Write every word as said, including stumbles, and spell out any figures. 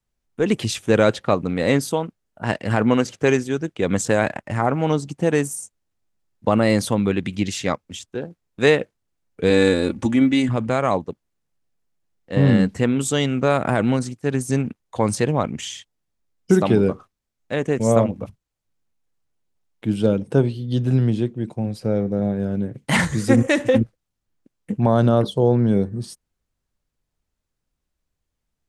Böyle keşiflere aç kaldım ya. En son He- Hermanos Gitarez izliyorduk ya. Mesela Hermanos Gitarez bana en son böyle bir giriş yapmıştı. Ve e, bugün bir haber aldım. Hmm. E, Temmuz ayında Hermanos Gitarez'in konseri varmış Türkiye'de. İstanbul'da. Evet, evet, Wow. İstanbul'da. Güzel. Tabii ki gidilmeyecek bir konser daha yani. Bizim manası olmuyor.